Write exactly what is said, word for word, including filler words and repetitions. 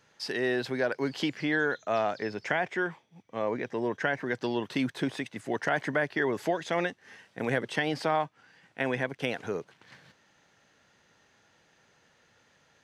is we got we keep here uh, is a tractor. Uh, we got the little tractor. We got the little T two sixty-four tractor back here with forks on it, and we have a chainsaw, and we have a cant hook.